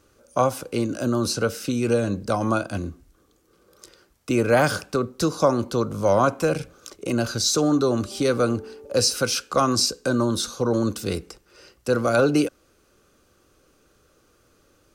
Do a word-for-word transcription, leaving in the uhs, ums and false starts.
af en in ons riviere en damme in. Die reg tot toegang tot water en 'n gesonde omgewing is verskans in ons grondwet, terwyl die